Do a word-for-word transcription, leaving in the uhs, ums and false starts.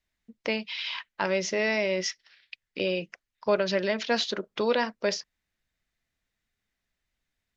A veces eh, conocer la infraestructura, pues